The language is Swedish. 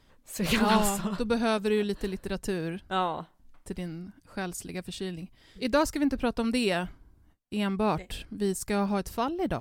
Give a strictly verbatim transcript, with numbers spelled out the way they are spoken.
Så ja, alltså. Då behöver du ju lite litteratur ja. till din själsliga förkylning. Idag ska vi inte prata om det enbart. Vi ska ha ett fall idag.